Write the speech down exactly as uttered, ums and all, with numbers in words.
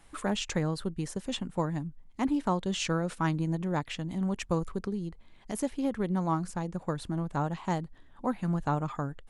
Fresh trails would be sufficient for him, and he felt as sure of finding the direction in which both would lead as if he had ridden alongside the horseman without a head, or him without a heart.